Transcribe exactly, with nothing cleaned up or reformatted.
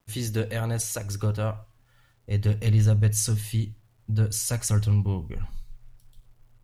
fils de Ernest Saxe-Gotha et de Elisabeth Sophie de Saxe-Altenbourg.